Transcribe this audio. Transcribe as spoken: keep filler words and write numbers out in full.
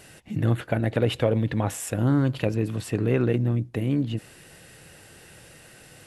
E não ficar naquela história muito maçante, que às vezes você lê, lê e não entende.